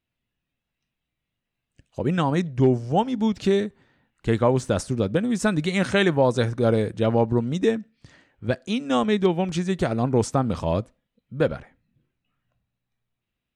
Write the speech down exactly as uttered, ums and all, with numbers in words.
خب این نامه دومی بود که کیکاووس دستور داد بنویسن دیگه. این خیلی واضح داره جواب رو میده و این نامه دوم چیزی که الان رستم میخواد ببره.